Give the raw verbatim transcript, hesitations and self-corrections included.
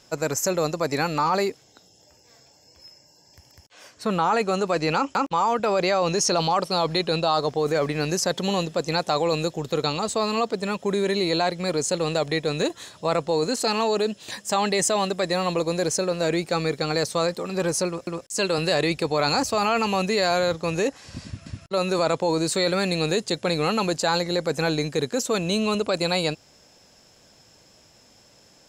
அந்த ரிசல்ட் வந்து பார்த்திங்கன்னா நாளை ஸோ நாளைக்கு வந்து பார்த்திங்கன்னா மாவட்ட வாரியாக வந்து சில மாவட்டத்தில் அப்டேட் வந்து ஆக போகுது அப்படின்னு வந்து சற்று முன் வந்து பார்த்திங்கன்னா தகவல் வந்து கொடுத்துருக்காங்க. ஸோ அதனால் பார்த்திங்கன்னா குடிவரையில் எல்லாருக்குமே ரிசல்ட் வந்து அப்டேட் வந்து வரப்போகுது. ஸோ அதனால் ஒரு செவன் டேஸாக வந்து பார்த்திங்கன்னா நம்மளுக்கு வந்து ரிசல்ட் வந்து அறிவிக்காமல் இருக்காங்க இல்லையா. ஸோ அதை தொடர்ந்து ரிசல்ட் ரிசல்ட் வந்து அறிவிக்க போகிறாங்க. ஸோ அதனால் நம்ம வந்து யாருக்கு வந்து வந்து வரப்போகுது. ஸோ எல்லாமே நீங்கள் வந்து செக் பண்ணிக்கணும். நம்ம சேனலுக்குள்ளே பார்த்தீங்கன்னா லிங்க் இருக்குது. ஸோ நீங்கள் வந்து பார்த்தீங்கன்னா